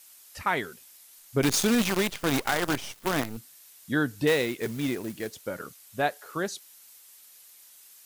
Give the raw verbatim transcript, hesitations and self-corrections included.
tired. But as soon as you reach for the Irish Spring, your day immediately gets better. That crisp